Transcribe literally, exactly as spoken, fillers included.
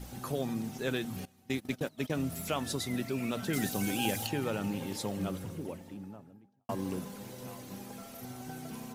konst, eller det, det, kan, det kan framstå som lite onaturligt om du E Q:ar den i sång alldeles för hårt innan. Den blir kall och